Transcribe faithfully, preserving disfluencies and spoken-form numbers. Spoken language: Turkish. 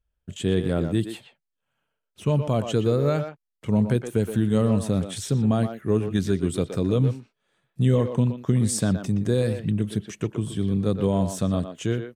Parçaya geldik. Son parçada da trompet ve flügelhorn sanatçısı Mike Rodriguez'e göz atalım. New York'un Queens semtinde bin dokuz yüz yetmiş dokuz yılında doğan sanatçı,